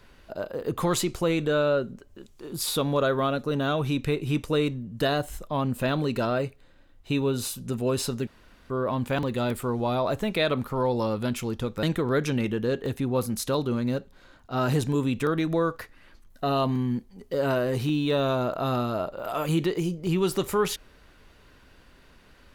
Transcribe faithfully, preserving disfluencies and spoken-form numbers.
Uh, of course, he played, uh, somewhat ironically now, he pa- he played Death on Family Guy. He was the voice of the for on Family Guy for a while. I think Adam Carolla eventually took that. I think originated it, if he wasn't still doing it. Uh, his movie Dirty Work. Um, uh, he, uh, uh, he, he, he was the first